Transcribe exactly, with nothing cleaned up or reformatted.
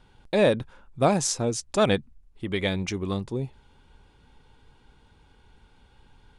"Ed, Vass has done it," he began jubilantly.